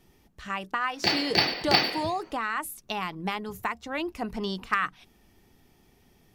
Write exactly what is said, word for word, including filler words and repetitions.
ภายใต้ชื่อ The Fuel Gas and Manufacturing Company ค่ะ